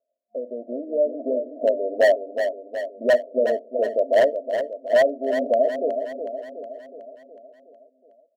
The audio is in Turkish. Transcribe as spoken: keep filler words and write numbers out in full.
ebediyen genç kalırlar, yaşları kadar, her günden